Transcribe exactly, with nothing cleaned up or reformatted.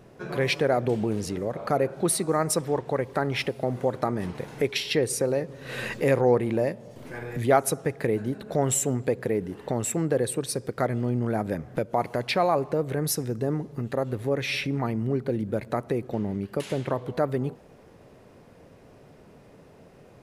Creșterea dobânzilor, care cu siguranță vor corecta niște comportamente, excesele, erorile, viață pe credit, consum pe credit, consum de resurse pe care noi nu le avem. Pe partea cealaltă vrem să vedem într-adevăr și mai multă libertate economică pentru a putea veni